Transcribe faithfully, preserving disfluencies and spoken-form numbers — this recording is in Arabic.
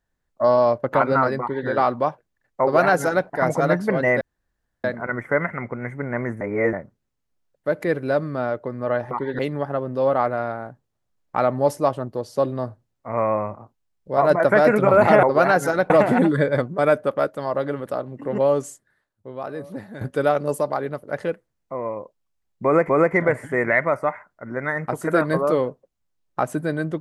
اه فاكر لما قعدنا على قاعدين طول الليل البحر. على البحر. طب او انا احنا هسألك احنا ما كناش هسألك سؤال بننام. تاني. انا مش فاهم احنا ما كناش بننام ازاي يعني. فاكر لما كنا رايحين طول صح. الحين واحنا بندور على على مواصلة عشان توصلنا، اه. اه وانا ما فاكر اتفقت مع ده. طب هو انا احنا هسألك راجل ما انا اتفقت مع الراجل بتاع الميكروباص، وبعدين اه. طلع نصب علينا في الاخر. اه. بقول لك بقول لك ايه، بس لعبها صح، قال لنا انتوا حسيت كده ان خلاص. انتوا حسيت ان انتوا